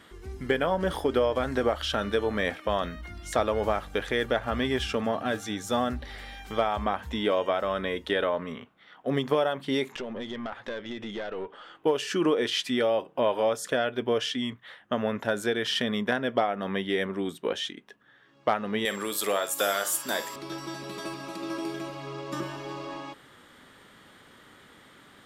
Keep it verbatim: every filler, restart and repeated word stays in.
به نام خداوند بخشنده و مهربان. سلام و وقت بخیر به همه شما عزیزان و مهدی یاوران گرامی. امیدوارم که یک جمعه مهدوی دیگر رو با شور و اشتیاق آغاز کرده باشید و منتظر شنیدن برنامه امروز باشید. برنامه امروز رو از دست ندید.